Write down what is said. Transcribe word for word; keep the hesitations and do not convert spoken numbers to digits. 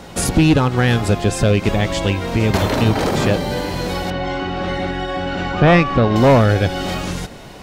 speed on Ramza just so he could actually be able to nuke shit. Thank the Lord.